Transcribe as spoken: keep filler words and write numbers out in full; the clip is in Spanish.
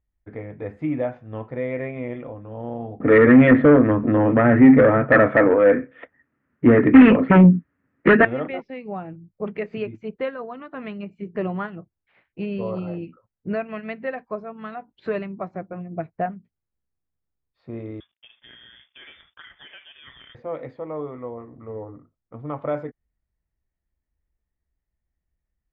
que decidas no creer en él o no creer en eso, no, no vas a decir que vas a estar a salvo de él. Y ese tipo de cosas. Sí. Yo también pienso igual, porque si existe lo bueno, también existe lo malo. Y correcto. Normalmente las cosas malas suelen pasar también bastante. Sí. Eso, eso lo, lo, lo, es una frase